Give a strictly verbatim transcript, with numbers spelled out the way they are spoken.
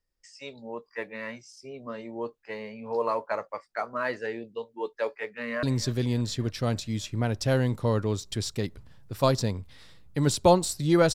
cima, o outro quer ganhar em cima, e o outro quer enrolar o cara para ficar mais, aí o dono do hotel quer ganhar. Civilians who were trying to use humanitarian corridors to escape the fighting. In response, the U S